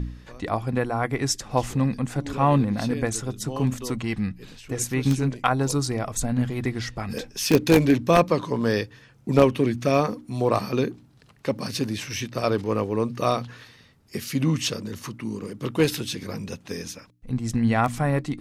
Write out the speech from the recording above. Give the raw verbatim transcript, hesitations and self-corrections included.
die auch in der Lage ist, Hoffnung und Vertrauen in eine bessere Zukunft zu geben. Deswegen sind alle so sehr auf seine Rede gespannt. Si attende il Papa come un'autorità morale capace di suscitare buona volontà e fiducia nel futuro, e per questo c'è grande attesa. In diesem Jahr feiert die